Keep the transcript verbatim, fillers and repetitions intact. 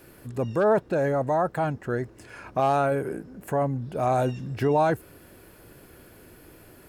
The birthday of our country uh, from uh, July